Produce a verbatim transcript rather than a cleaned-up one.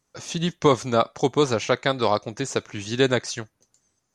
Filipovna propose à chacun de raconter sa plus vilaine action.